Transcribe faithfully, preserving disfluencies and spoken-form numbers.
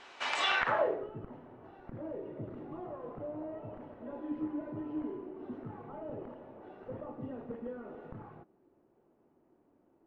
C'est bien.